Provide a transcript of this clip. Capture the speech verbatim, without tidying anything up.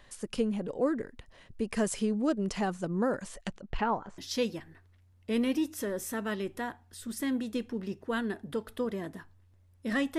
the king had ordered, because he wouldn't have the mirth at the palace. Seian. Eneritz Zabaleta zuzenbide publikoan doktorea da.